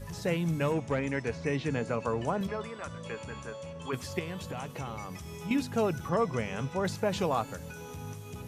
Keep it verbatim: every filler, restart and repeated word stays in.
Same no-brainer decision as over one million other businesses with Stamps dot com. Use code PROGRAM for a special offer.